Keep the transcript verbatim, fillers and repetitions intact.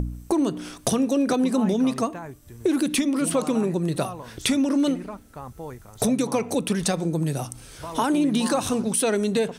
그러면 건건감리가 뭡니까? 이렇게 되물을 수밖에 없는 겁니다. 되물으면 공격할 꼬투리를 잡은 겁니다. 아니 네가 한국 사람인데